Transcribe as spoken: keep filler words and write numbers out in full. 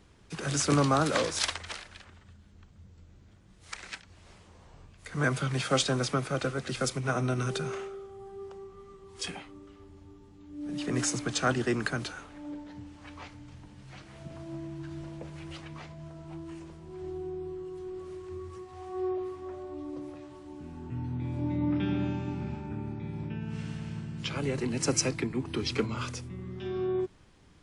Sieht alles so normal aus. Ich kann mir einfach nicht vorstellen, dass mein Vater wirklich was mit einer anderen hatte. Tja. Wenn ich wenigstens mit Charlie reden könnte. Charlie hat in letzter Zeit genug durchgemacht.